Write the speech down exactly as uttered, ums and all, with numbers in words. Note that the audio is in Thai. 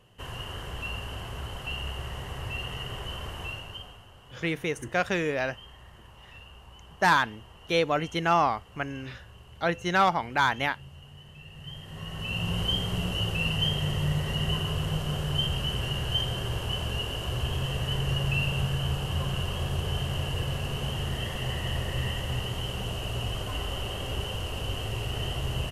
พรีฟิสก็คือด่านเกมออริจินอลมันออริจินอลของด่านเนี้ย